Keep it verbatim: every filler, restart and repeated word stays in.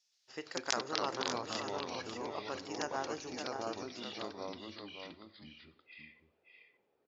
Fet que causa la relació a partir de dades objectives.